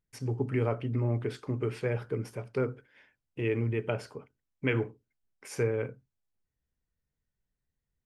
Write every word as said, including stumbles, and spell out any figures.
beaucoup plus rapidement que ce qu'on peut faire comme start-up et nous dépasse, quoi. Mais bon, c'est